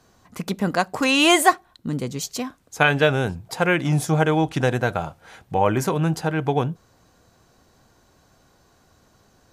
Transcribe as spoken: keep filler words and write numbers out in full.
듣기평가 퀴즈 문제 주시죠. 사연자는 차를 인수하려고 기다리다가 멀리서 오는 차를 보곤